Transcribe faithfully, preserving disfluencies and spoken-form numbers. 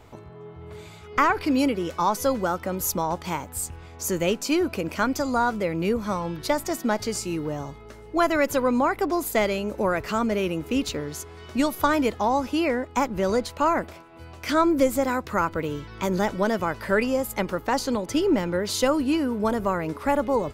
Our community also welcomes small pets, so they too can come to love their new home just as much as you will. Whether it's a remarkable setting or accommodating features, you'll find it all here at Village Park. Come visit our property and let one of our courteous and professional team members show you one of our incredible